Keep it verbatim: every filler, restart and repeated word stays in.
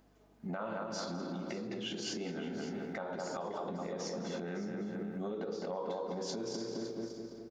Nahezu identische Szenen gab es auch im ersten Film, nur dass dort Misses